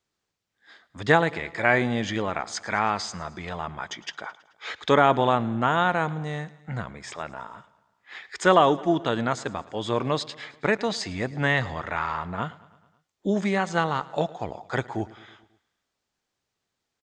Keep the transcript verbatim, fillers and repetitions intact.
V ďalekej krajine žila raz krásna biela mačička, ktorá bola náramne namyslená. Chcela upútať na seba pozornosť, preto si jedného rána uviazala okolo krku